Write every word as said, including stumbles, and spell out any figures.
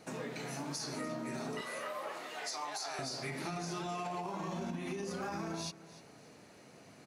Song says, because the Lord is my shepherd.